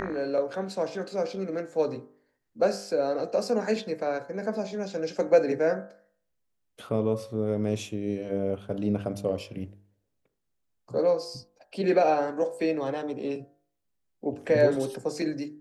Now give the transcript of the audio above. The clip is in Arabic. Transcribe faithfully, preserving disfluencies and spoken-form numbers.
لو خمسة وعشرين أو تسعة وعشرين يومين فاضي. بس انا انت اصلا وحشني، فخلينا خمسة وعشرين عشان نشوفك بدري، فاهم؟ خلاص ماشي، آه، خلينا خمسة وعشرين. خلاص احكي لي بقى هنروح فين وهنعمل ايه وبكام بص والتفاصيل دي.